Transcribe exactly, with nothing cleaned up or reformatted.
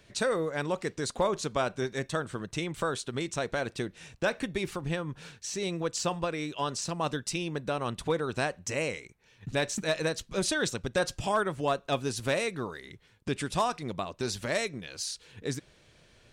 Too, and look at this quotes about the, it turned from a team first to me type attitude. That could be from him seeing what somebody on some other team had done on Twitter that day. That's that, that's oh, seriously, but that's part of what of this vagary that you're talking about. This vagueness is.